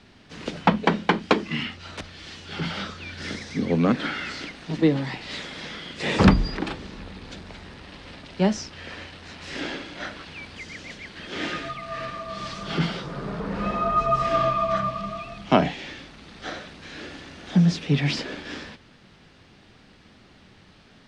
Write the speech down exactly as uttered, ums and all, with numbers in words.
You holding up? I'll be all right. Yes? Hi. Hi, Miss Peters.